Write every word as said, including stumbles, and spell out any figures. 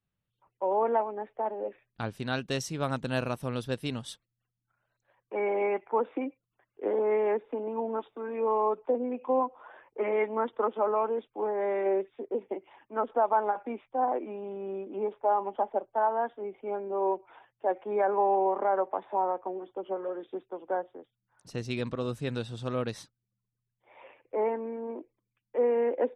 Hola, buenas tardes. ¿Al final te sí van a tener razón los vecinos? Eh, pues sí, eh, sin ningún estudio técnico, eh, nuestros olores pues eh, nos daban la pista y, y estábamos acertadas diciendo que aquí algo raro pasaba con estos olores y estos gases. ¿Se siguen produciendo esos olores? Eh, eh, es,